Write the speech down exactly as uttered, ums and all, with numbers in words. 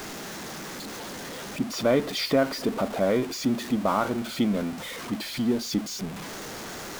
Die zweitstärkste Partei sind die Wahren Finnen mit vier Sitzen.